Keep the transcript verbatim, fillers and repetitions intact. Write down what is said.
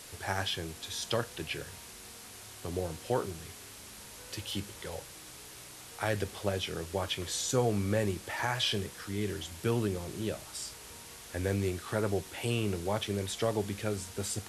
passion to start the journey, but more importantly, to keep it going. I had the pleasure of watching so many passionate creators building on E O S, and then the incredible pain of watching them struggle because the support